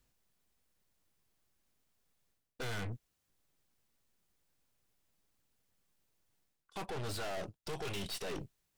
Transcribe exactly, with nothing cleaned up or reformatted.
うん。過去のじゃあ、どこに行きたい？